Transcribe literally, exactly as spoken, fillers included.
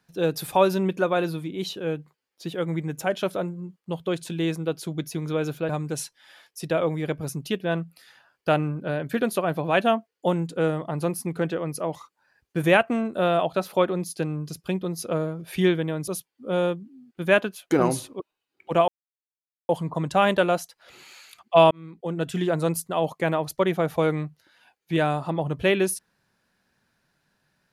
äh, zu faul sind mittlerweile, so wie ich, äh, sich irgendwie eine Zeitschrift an, noch durchzulesen dazu, beziehungsweise vielleicht haben, dass sie da irgendwie repräsentiert werden, dann äh, empfehlt uns doch einfach weiter. Und äh, ansonsten könnt ihr uns auch bewerten. Äh, auch das freut uns, denn das bringt uns äh, viel, wenn ihr uns das äh, bewertet. Genau. Uns, oder auch, auch einen Kommentar hinterlasst. Ähm, und natürlich ansonsten auch gerne auf Spotify folgen. Wir haben auch eine Playlist.